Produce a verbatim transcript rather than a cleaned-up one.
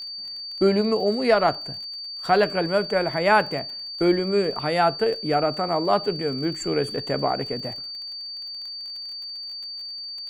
Ölümü o mu yarattı? Halakal mevte vel hayate. Ölümü, hayatı yaratan Allah'tır diyor Mülk suresinde Tebareke'de.